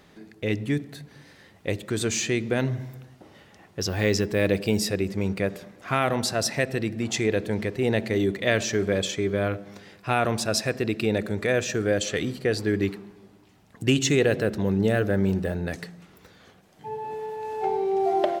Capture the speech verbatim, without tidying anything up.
Együtt, egy közösségben, ez a helyzet erre kényszerít minket. háromszázhetedik dicséretünket énekeljük első versével. háromszázhetedik énekünk első verse így kezdődik. Dicséretet mond nyelve mindennek.